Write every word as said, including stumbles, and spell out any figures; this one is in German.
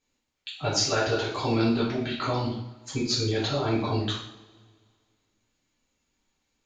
Als Leiter der Kommende Bubikon funktionierte ein Komtur.